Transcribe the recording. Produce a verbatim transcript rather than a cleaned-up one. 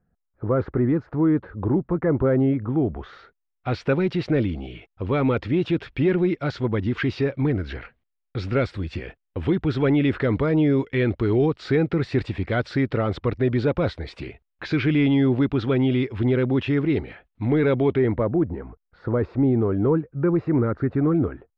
Вас приветствует группа компаний «Глобус». Оставайтесь на линии. Вам ответит первый освободившийся менеджер. Здравствуйте. Вы позвонили в компанию эн пэ о «Центр сертификации транспортной безопасности». К сожалению, вы позвонили в нерабочее время. Мы работаем по будням с восьми ноль ноль до восемнадцати ноль ноль.